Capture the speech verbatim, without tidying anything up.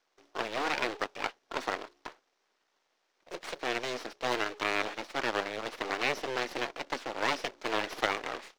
on juuri empatia osannutta. Yksikään viisas työnantaja ei lähde Soravan julistamaan ensimmäisenä, että surua sitten olisi sairaus.